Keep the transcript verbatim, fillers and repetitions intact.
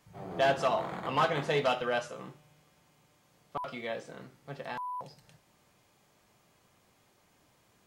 That's all. I'm not gonna tell you about the rest of them. Fuck you guys then. Bunch of assholes.